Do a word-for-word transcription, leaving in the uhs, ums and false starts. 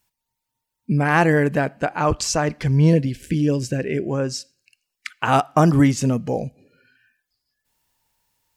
matter that the outside community feels that it was uh, unreasonable.